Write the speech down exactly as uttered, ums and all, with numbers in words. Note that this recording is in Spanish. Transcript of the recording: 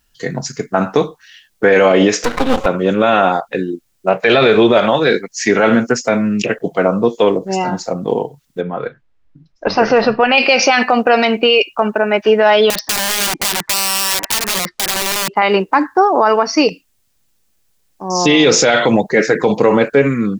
que no sé qué tanto, pero ahí está como también la, el, la tela de duda, ¿no? De si realmente están recuperando todo lo que están Ya. usando de madera. O sea, se Completamente. supone que se han comprometi- comprometido a ellos también a plantar árboles para minimizar el impacto o algo así. Sí, o O sea, como que se comprometen